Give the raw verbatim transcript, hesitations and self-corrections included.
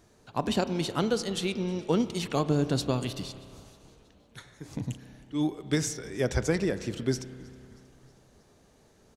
Aber ich habe mich anders entschieden und ich glaube, das war richtig. Du bist ja tatsächlich aktiv. Du bist